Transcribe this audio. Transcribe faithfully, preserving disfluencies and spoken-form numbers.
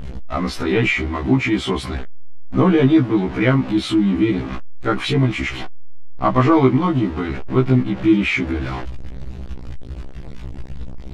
а настоящие могучие сосны. Но Леонид был упрям и суеверен, как все мальчишки. А, пожалуй, многих бы в этом и перещеголял.